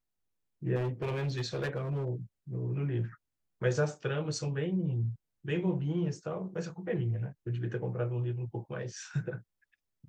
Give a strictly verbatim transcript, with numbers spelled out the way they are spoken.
E aí, pelo menos isso é legal no, no, no livro. Mas as tramas são bem, bem bobinhas e tal, mas a culpa é minha, né? Eu devia ter comprado um livro um pouco mais,